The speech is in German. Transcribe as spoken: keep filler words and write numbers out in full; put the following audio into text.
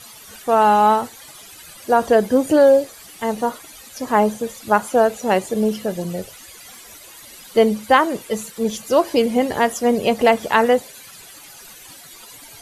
vor lauter Dussel einfach zu heißes Wasser, zu heiße Milch verwendet. Denn dann ist nicht so viel hin, als wenn ihr gleich alles